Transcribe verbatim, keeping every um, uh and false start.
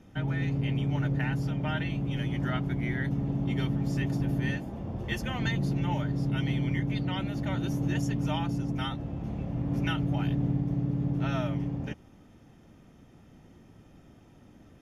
highway and you want to pass somebody, you know, you drop a gear, you go from sixth to fifth, it's gonna make some noise. I mean, when you're getting on this car, this this exhaust is not it's not quiet. Um,